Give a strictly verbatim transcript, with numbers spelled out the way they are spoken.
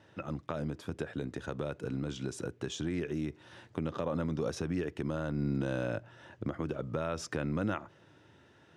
عن قائمة فتح لانتخابات المجلس التشريعي. كنا قرأنا منذ أسابيع كمان محمود عباس كان منع